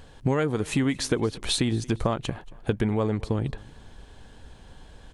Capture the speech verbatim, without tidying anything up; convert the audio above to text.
Moreover, the few weeks that were to precede his departure had been well employed.